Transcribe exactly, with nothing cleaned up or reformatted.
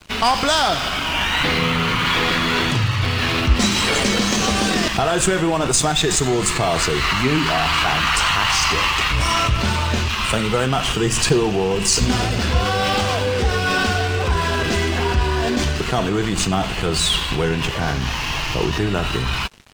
Hopla! Hello to everyone at the Smash Hits Awards party. You are fantastic. Thank you very much for these two awards. We can't be with you tonight because we're in Japan, but we do love you.